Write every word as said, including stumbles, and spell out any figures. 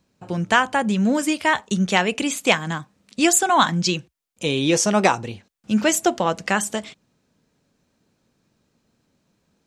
Puntata di musica in chiave cristiana. Io sono Angie. E io sono Gabri. In questo podcast